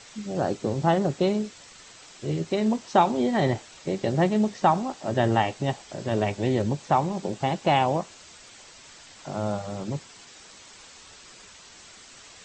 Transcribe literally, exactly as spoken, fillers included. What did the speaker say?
Với lại cũng thấy là cái cái, cái mức sống như thế này nè, cái cảm thấy cái mức sống á, ở Đà Lạt nha, ở Đà Lạt bây giờ mức sống cũng khá cao á. Ờ, mức